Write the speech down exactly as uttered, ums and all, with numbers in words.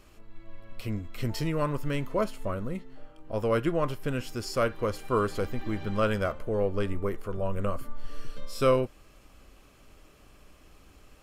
can continue on with the main quest finally. Although I do want to finish this side quest first. I think we've been letting that poor old lady wait for long enough. So